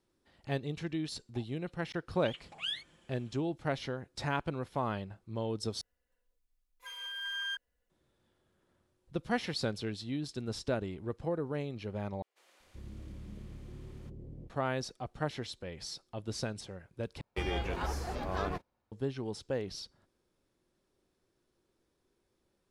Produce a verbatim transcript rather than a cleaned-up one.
and introduce the unipressure click and dual pressure tap and refine modes of. The pressure sensors used in the study report a range of analog. Comprise a pressure space of the sensor that can agents on visual space.